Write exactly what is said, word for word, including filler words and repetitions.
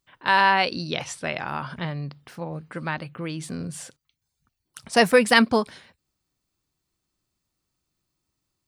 Uh, yes, they are, and for dramatic reasons. So, for example,